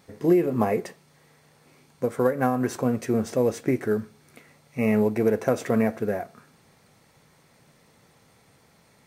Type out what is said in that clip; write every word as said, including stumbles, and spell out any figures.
I believe it might, but for right now I'm just going to install a speaker and we'll give it a test run after that.